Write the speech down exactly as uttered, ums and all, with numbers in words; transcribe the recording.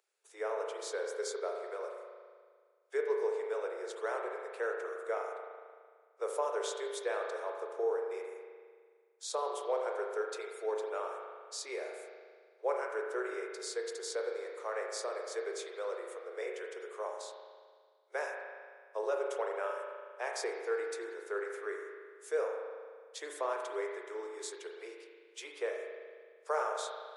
Theology says this about humility. Biblical humility is grounded in the character of God. The Father stoops down to help the poor and needy. Psalms one thirteen, four to nine, cf. one thirty-eight, six to seven. The incarnate Son exhibits humility from the manger to the cross. Matt eleven twenty-nine, Acts eight thirty-two to thirty-three, Phil two five to eight. The dual usage of meek, G K Prowse,